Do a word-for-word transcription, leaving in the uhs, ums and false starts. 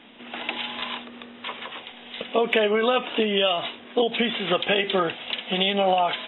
Okay, we left the uh, little pieces of paper in the interlock